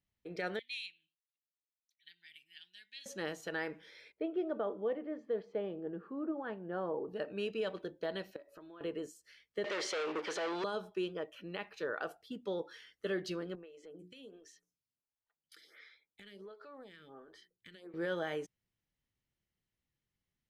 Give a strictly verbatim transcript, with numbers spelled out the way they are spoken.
down their name, and I'm writing down their business, and I'm thinking about what it is they're saying and who do I know that may be able to benefit from what it is that they're saying, because I love being a connector of people that are doing amazing things. And I look around and I realize